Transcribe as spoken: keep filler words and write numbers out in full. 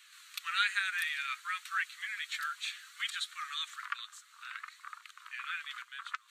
When I had a uh, Round Prairie Community Church, we just put an offering box in the back, and I didn't even mention